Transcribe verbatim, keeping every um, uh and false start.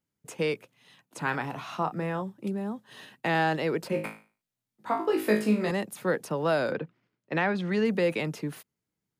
take time. I had a Hotmail email, and it would take probably fifteen minutes for it to load. And I was really big into